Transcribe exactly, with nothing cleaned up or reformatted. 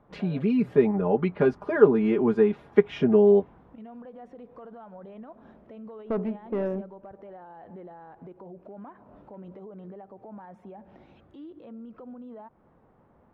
T V thing, though, because clearly it was a fictional...